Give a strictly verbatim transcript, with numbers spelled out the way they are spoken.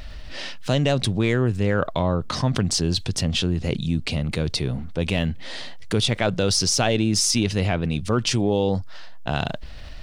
Find out where there are conferences potentially that you can go to. But again, go check out those societies, see if they have any virtual uh